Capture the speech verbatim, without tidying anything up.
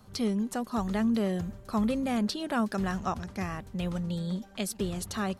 ถึงเจ้าของดั้งเดิมของดินแดนที่เรากำลังออกอากาศในวันนี้ เอส บี เอส ไทย